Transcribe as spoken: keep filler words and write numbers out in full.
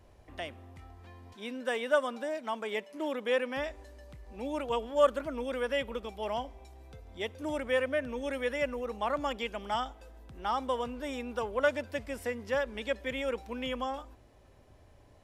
Time. இந்த இதை வந்து நம்ம எட்நூறு பேருமே நூறு ஒவ்வொருத்தருக்கும் நூறு விதையை கொடுக்க போகிறோம். எட்நூறு பேருமே நூறு விதையை நூறு மரமாக்கிட்டோம்னா நாம் வந்து இந்த உலகத்துக்கு செஞ்ச மிகப்பெரிய ஒரு புண்ணியமாக